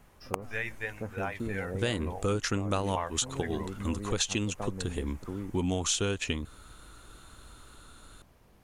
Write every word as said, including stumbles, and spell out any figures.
Then Bertrand Ballard was called, and the questions put to him were more searching.